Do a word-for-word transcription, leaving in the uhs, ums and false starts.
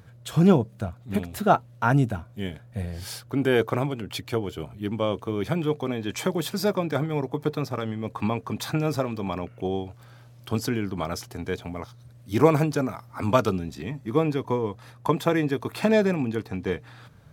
전혀 없다. 팩트가 음. 아니다. 예. 예. 근데 그건 한번 좀 지켜보죠. 이른바 그 현 정권의 이제 최고 실세 가운데 한 명으로 꼽혔던 사람이면 그만큼 찾는 사람도 많았고 돈 쓸 일도 많았을 텐데 정말 이런 한 잔 안 받았는지 이건 이제 그 검찰이 이제 그 캐내야 되는 문제일 텐데